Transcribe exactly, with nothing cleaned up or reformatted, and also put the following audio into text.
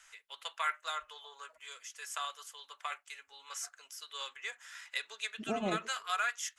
otoparklar dolu olabiliyor. İşte sağda solda park yeri bulma sıkıntısı doğabiliyor. E, bu gibi durumlarda evet. araç